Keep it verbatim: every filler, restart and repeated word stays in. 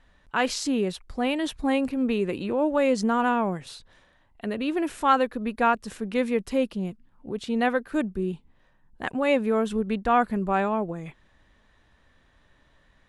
I see as plain as plain can be that your way is not ours, and that even if Father could be got to forgive your taking it, which he never could be, that way of yours would be darkened by our way.